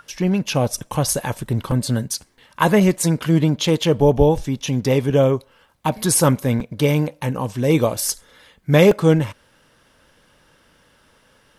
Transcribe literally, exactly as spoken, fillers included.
streaming charts across the African continent. Other hits including Cheche Bobo featuring Davido, Up to Something, Gang and Of Lagos. Mayakun